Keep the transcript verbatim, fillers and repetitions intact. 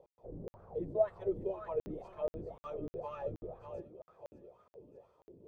If I could afford one of these colours, I would buy it.